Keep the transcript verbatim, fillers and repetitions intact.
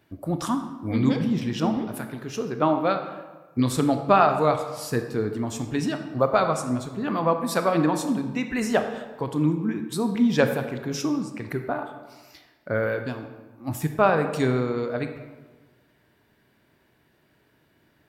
on contraint, ou on mmh. oblige les gens mmh. à faire quelque chose, et ben on va non seulement pas avoir cette dimension plaisir, on va pas avoir cette dimension plaisir, mais on va en plus avoir une dimension de déplaisir. Quand on nous oblige à faire quelque chose, quelque part, euh, bien, on ne le fait pas avec, euh, avec